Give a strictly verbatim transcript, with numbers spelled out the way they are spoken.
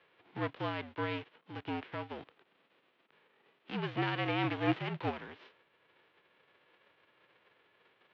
replied Braith, looking troubled. He was not in ambulance headquarters.